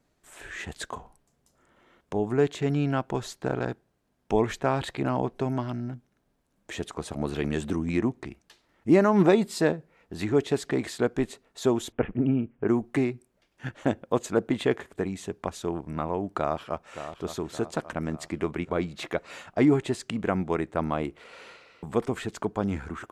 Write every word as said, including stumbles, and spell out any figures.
Všecko. Povlečení na postele, polštářky na otoman, všecko samozřejmě z druhé ruky. Jenom vejce z jihočeských slepic jsou z první ruky. Od slepiček, který se pasou na loukách a to jsou secakramensky dobrý vajíčka. A jihočeský brambory tam mají. O to všecko, paní Hruško.